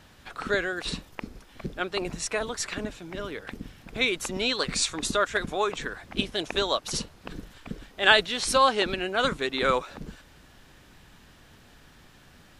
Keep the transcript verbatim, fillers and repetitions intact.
critters. And I'm thinking, this guy looks kind of familiar. Hey, it's Neelix from Star Trek Voyager, Ethan Phillips. And I just saw him in another video